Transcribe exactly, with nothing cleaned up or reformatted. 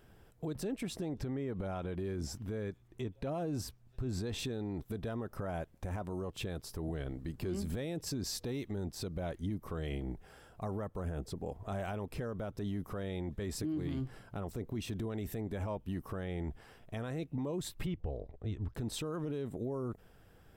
What's interesting to me about it is that it does position the Democrat to have a real chance to win, because mm-hmm. Vance's statements about Ukraine are reprehensible. I, I don't care about the Ukraine. Basically, mm-hmm. I don't think we should do anything to help Ukraine. And I think most people, conservative or